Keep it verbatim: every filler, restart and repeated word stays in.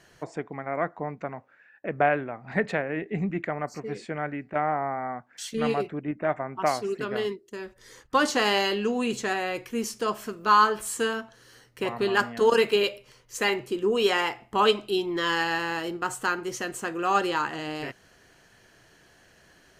cose come la raccontano è bella, cioè indica una Sì. professionalità, una Sì, maturità fantastica. assolutamente. Poi c'è lui, c'è Christoph Waltz, che è Mamma mia. quell'attore che, senti, lui è poi in, eh, in Bastardi senza gloria, è